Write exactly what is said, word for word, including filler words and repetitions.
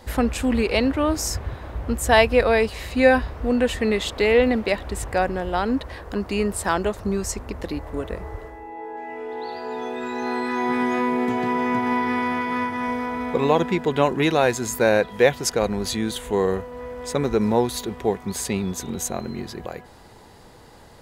von Julie Andrews und zeige euch vier wunderschöne Stellen im Berchtesgadener Land, an denen Sound of Music gedreht wurde. What a lot of people don't realize is that Berchtesgaden was used for some of the most important scenes in The Sound of Music. Like